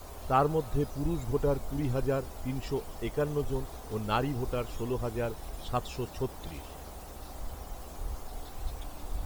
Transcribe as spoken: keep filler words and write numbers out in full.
তার মধ্যে পুরুষ ভোটার কুড়ি হাজার তিনশো একান্ন জন ও নারী ভোটার ষোলো হাজার সাতশো ছত্রিশ।